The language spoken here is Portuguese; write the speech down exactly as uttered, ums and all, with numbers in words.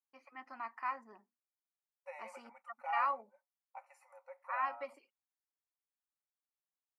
Aquecimento na casa? Tem, mas Assim, é muito caro, central? né. Aquecimento é Ah, eu caro. pensei